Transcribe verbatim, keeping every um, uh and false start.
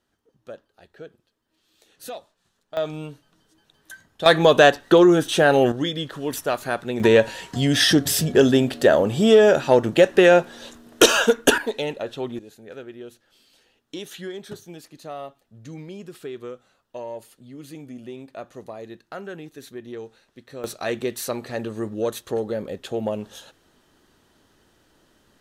but I couldn't. So, um, talking about that, go to his channel, really cool stuff happening there. You should see a link down here, how to get there. And I told you this in the other videos. If you're interested in this guitar, do me the favor of using the link I provided underneath this video, because I get some kind of rewards program at Thomann